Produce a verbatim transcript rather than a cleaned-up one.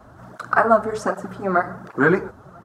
I love your sense of humor. Really?